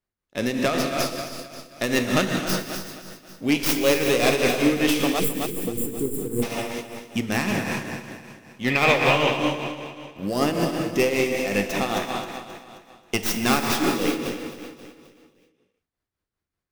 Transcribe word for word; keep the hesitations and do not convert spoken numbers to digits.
and then dozens, and then hundreds. Weeks later, they added a few additional members. You matter. You're not alone. One day at a time. It's not too late.